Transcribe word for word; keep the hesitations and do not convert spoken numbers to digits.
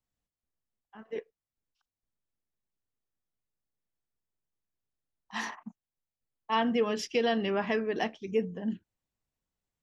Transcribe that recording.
عندي. عندي مشكلة إني بحب الأكل جدا.